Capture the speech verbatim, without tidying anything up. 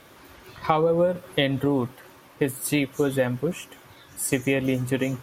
However, en route, his jeep was ambushed, severely injuring